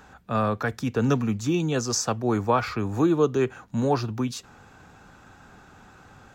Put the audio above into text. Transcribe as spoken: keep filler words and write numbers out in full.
э, какие-то наблюдения за собой, ваши выводы, может быть,